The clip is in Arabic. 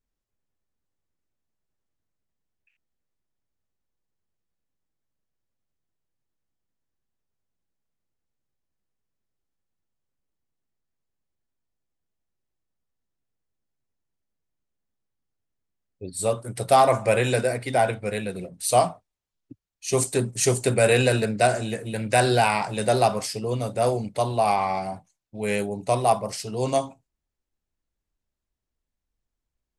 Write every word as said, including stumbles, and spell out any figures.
بالظبط. انت تعرف باريلا ده؟ اكيد عارف باريلا دلوقتي، صح؟ شفت شفت باريلا اللي مد... اللي مدلع اللي دلع برشلونة ده ومطلع و... ومطلع برشلونة.